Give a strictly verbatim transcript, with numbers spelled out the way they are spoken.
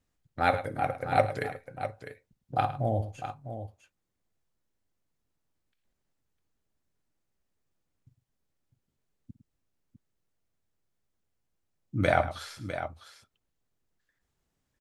Marte, Marte, Marte, Marte, Marte. Vamos, vamos. Veamos, veamos.